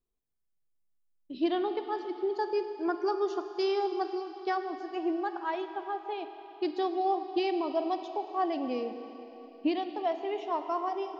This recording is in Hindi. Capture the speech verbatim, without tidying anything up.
हिरणों के पास इतनी ज्यादा मतलब वो शक्ति और मतलब क्या बोल सकते हैं, हिम्मत आई कहाँ से कि जो वो ये मगरमच्छ को खा लेंगे। हिरन तो वैसे भी शाकाहारी है।